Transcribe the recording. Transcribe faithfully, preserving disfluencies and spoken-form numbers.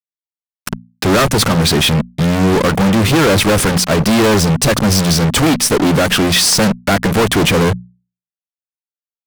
Throughout this conversation, you are going to hear us reference ideas and text messages and tweets that we've actually sent back and forth to each other